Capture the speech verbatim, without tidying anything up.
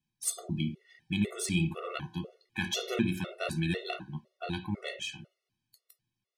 Scooby viene così incoronato cacciatore di fantasmi dell'anno alla convention.